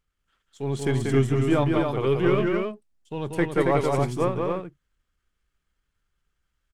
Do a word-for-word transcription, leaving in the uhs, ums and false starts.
Sonra senin gözün bir anda kararıyor. Sonra tekrar açtığında